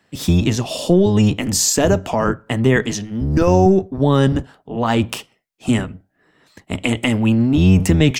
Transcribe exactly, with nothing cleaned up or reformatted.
He is holy and set apart, and there is no one like him. And, and we need to make